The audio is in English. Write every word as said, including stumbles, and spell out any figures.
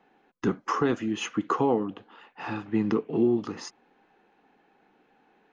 The previous records have been the oldest.